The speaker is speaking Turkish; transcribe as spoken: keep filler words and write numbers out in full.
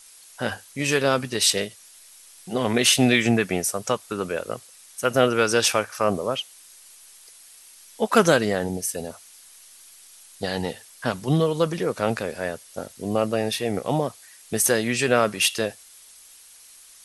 Heh, Yücel abi de şey. Normal işinde gücünde bir insan. Tatlı da bir adam. Zaten arada biraz yaş farkı falan da var. O kadar yani mesela. Yani ha bunlar olabiliyor kanka hayatta. Bunlardan yana şey mi? Ama mesela Yücel abi işte